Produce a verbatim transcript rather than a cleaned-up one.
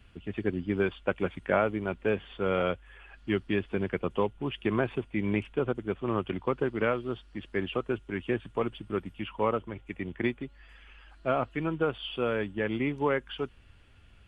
περιοχές ή καταιγίδες τα κλασικά, δυνατές, οι οποίες θα είναι κατά τόπους και μέσα στη νύχτα θα επεκταθούν ανατολικότερα, επηρεάζοντας τις περισσότερες περιοχές της υπόλοιπης ηπειρωτικής χώρας μέχρι και την Κρήτη, αφήνοντας για λίγο έξω